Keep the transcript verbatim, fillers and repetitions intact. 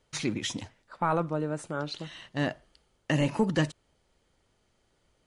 Šli Višnja. Hvala, bolje vas našla. E, rekoh da